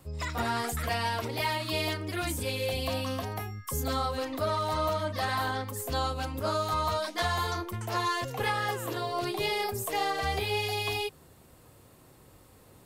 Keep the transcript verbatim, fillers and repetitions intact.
Поздравляем друзей с Новым годом, с Новым годом, отпразднуем скорей.